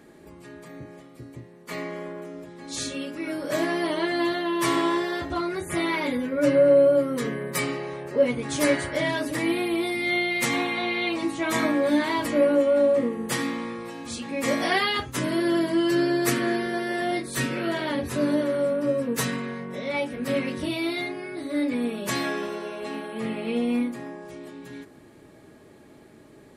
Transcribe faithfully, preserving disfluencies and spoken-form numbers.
She grew up on the side of the road where the church bells ring and strong life road. She grew up good, she grew up slow, like American honey.